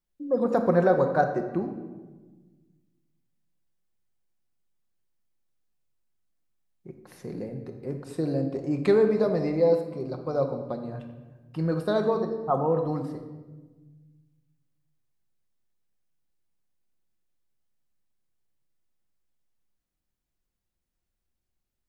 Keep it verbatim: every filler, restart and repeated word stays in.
Me gusta ponerle aguacate, ¿tú? Excelente, excelente. ¿Y qué bebida me dirías que la puedo acompañar? Que me gustaría algo de sabor dulce.